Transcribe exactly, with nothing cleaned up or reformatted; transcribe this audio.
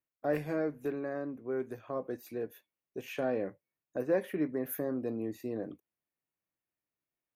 I heard The Land Where the Hobbits Live, The Shire, has actually been filmed in New Zealand.